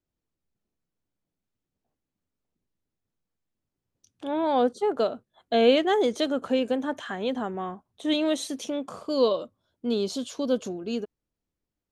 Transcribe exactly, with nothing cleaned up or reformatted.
哦，这个，诶，那你这个可以跟他谈一谈吗？就是因为是听课，你是出的主力的。